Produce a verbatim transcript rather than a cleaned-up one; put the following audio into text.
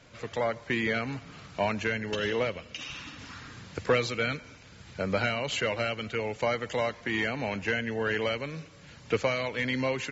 o'clock p m on January eleventh. The President and the House shall have until five o'clock p m on January eleventh to file any motion